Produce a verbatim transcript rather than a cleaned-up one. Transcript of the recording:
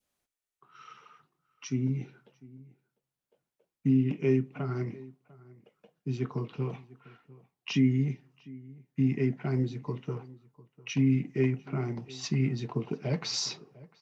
G B A prime is equal to G B A prime is equal to G A prime C is equal to X.